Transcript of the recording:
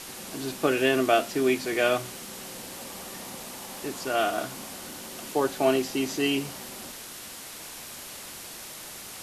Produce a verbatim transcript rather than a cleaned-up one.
I just put it in about two weeks ago. It's uh, four twenty C C.